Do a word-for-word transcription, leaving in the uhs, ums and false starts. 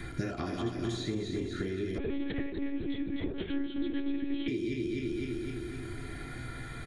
That object was seen to be created by